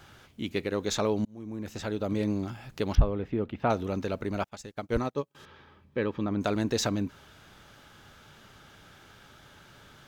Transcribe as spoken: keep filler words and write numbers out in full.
y que creo que es algo muy, muy necesario también que hemos adolecido quizás durante la primera fase de campeonato, pero fundamentalmente esa mentalidad.